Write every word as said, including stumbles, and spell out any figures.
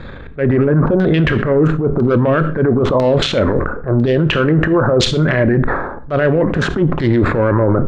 Lady Linton interposed with the remark that it was all settled, and then, turning to her husband, added, "But I want to speak to you for a moment."